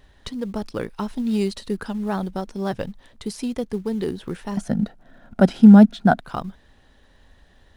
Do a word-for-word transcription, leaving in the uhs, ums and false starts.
The butler often used to come round about eleven to see that the windows were fastened, but he might not come.